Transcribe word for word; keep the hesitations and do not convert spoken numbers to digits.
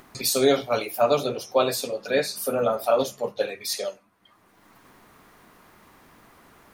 Episodios realizados, de los cuales solo tres fueron lanzados por televisión.